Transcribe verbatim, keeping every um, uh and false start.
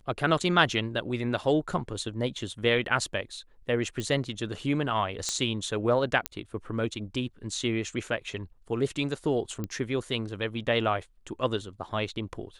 I cannot imagine that within the whole compass of nature's varied aspects there is presented to the human eye a scene so well adapted for promoting deep and serious reflection, for lifting the thoughts from trivial things of everyday life to others of the highest import.